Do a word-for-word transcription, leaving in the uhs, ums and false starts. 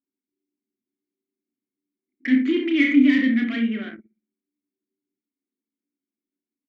Каким меня ты ядом напоила?